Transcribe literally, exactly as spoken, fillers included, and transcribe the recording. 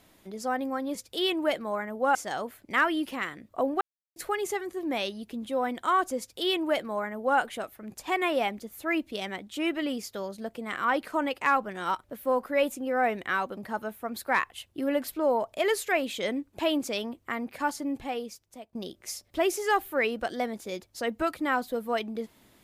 Designing one used Ian Whitmore and a work itself, now you can. On Wednesday the twenty-seventh of May, you can join artist Ian Whitmore in a workshop from ten a m to three p m at Jubilee Stores looking at iconic album art before creating your own album cover from scratch. You will explore illustration, painting and cut and paste techniques. Places are free but limited, so book now to avoid